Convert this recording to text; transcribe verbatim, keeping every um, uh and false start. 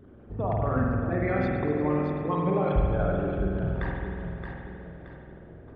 Maybe I should do one, one below. Yeah, you should.